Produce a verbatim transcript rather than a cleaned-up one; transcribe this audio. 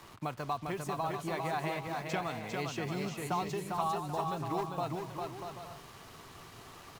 मर्तबा फिर से वार किया गया है चमन में शहीद साजिद खान मोहम्मद रोड पर